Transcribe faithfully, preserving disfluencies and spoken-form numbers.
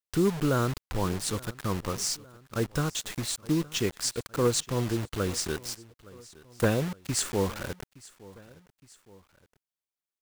two blunt points of a compass. I touched his two cheeks at corresponding places, then his forehead.